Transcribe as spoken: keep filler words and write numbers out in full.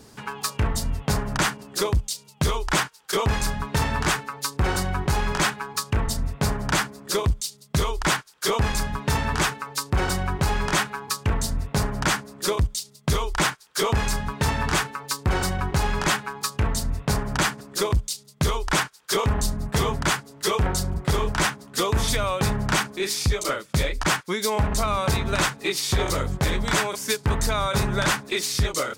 Go, go, go. Go, go, go. Go, go, go. Go, go, go, go, go, go, go, shorty. It's your birthday. We gon' party like it's your birthday. We gon' sip Bacardi like it's your birthday.